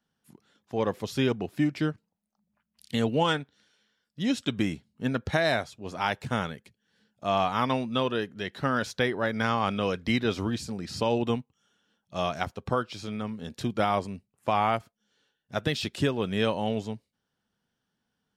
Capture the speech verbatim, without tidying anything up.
for the foreseeable future. And one used to be in the past was iconic. Uh, I don't know the, the current state right now. I know Adidas recently sold them uh, after purchasing them in two thousand five. I think Shaquille O'Neal owns them.